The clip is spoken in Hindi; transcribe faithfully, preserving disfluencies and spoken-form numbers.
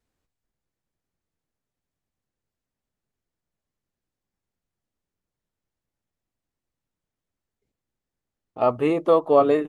अभी तो कॉलेज